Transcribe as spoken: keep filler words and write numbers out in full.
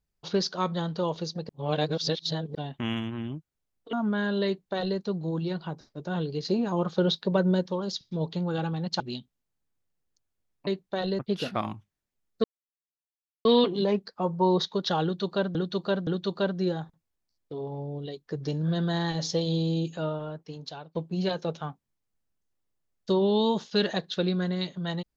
Office का आप जानते हो ऑफिस में क्या और अगर सेट चल रहा है। हम्म। तो मैं लाइक पहले तो गोलियां खाता था हल्की सी, और फिर उसके बाद मैं थोड़ा स्मोकिंग वगैरह मैंने चाह दिया। लाइक पहले ठीक है। अच्छा। तो लाइक अब उसको चालू तो कर चालू तो कर चालू तो कर दिया। तो लाइक दिन में मैं ऐसे ही अ, तीन चार तो पी जाता था। तो फिर एक्चुअली मैंने मैंने